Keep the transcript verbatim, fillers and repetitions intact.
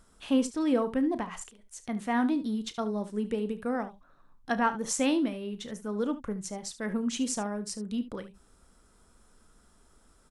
hastily opened the baskets and found in each a lovely baby girl, about the same age as the little princess for whom she sorrowed so deeply.